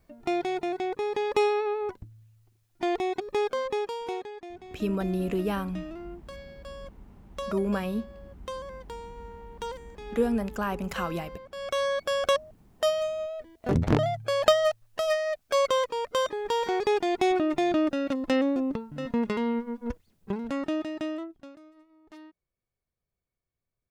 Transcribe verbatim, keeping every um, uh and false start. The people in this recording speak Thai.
พิมพ์วันนี้หรือยังรู้ไหมเรื่องนั้นกลายเป็นข่าวใหญ่ไป